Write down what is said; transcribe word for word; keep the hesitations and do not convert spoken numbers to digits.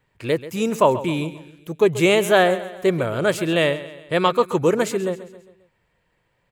फाटल्या तीन फावटीं तुका जें जाय तें मेळनाशिल्लें हें म्हाका खबर नाशिल्लें.